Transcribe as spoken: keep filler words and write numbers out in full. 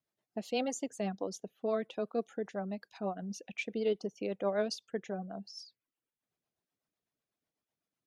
A famous example is the four tocoprodromic poems attributed to Theodoros Prodromos.